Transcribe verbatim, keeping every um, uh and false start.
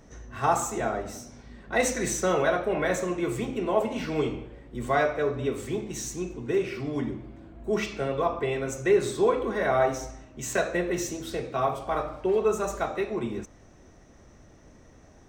raciais. A inscrição ela começa no dia vinte e nove de junho e vai até o dia vinte e cinco de julho, custando apenas dezoito reais e setenta e cinco centavos para todas as categorias.